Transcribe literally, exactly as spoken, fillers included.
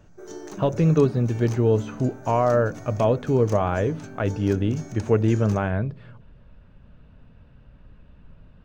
helping those individuals who are about to arrive, ideally, before they even land,